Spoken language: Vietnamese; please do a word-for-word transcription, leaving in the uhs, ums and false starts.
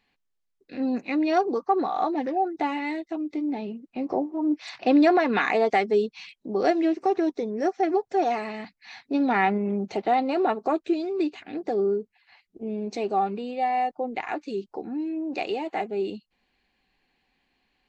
Ừm, em nhớ bữa có mở mà, đúng hông ta? Thông tin này em cũng hông em nhớ mai mại là tại vì bữa em vô có vô tình lướt Facebook thôi à. Nhưng mà, ừm, thật ra nếu mà có chuyến đi thẳng từ, ừm, Sài Gòn đi ra Côn Đảo thì cũng vậy á, tại vì